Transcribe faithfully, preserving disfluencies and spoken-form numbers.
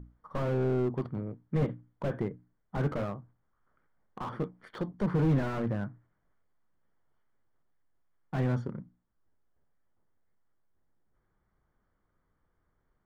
買うこともね、こうやってあるから、あ、ふ、ちょっと古いなぁ、みたいな、ありますよね。